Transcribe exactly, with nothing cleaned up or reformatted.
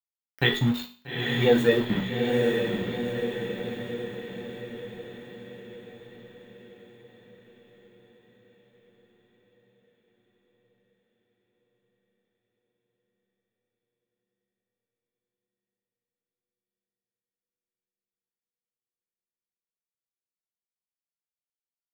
Technisch eher selten.